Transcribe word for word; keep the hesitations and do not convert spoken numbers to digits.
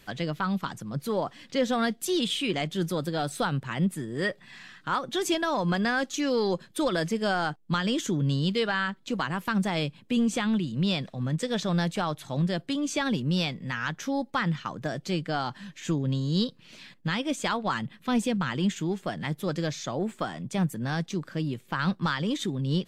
呃这个方法怎么做。这个时候呢，继续来制作这个蒜盘子。好，之前呢我们呢就做了这个马铃薯泥，对吧？就把它放在冰箱里面。我们这个时候呢就要从这冰箱里面拿出拌好的这个薯泥，拿一个小碗放一些马铃薯粉来做这个手粉，这样子呢就可以防马铃薯泥